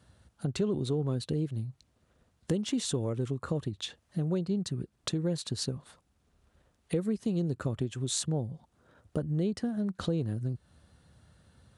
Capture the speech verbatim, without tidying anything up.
until it was almost evening. Then she saw a little cottage and went into it to rest herself. Everything in the cottage was small, but neater and cleaner than